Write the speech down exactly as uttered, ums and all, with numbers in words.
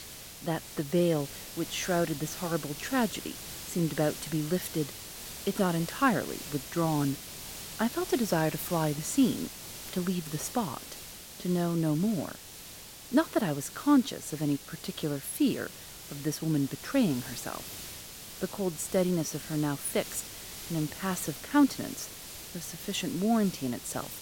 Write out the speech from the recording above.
that the veil which shrouded this horrible tragedy seemed about to be lifted, if not entirely withdrawn. I felt a desire to fly the scene, to leave the spot, to know no more. Not that I was conscious of any particular fear of this woman betraying herself. The cold steadiness of her now fixed and impassive countenance was sufficient warranty in itself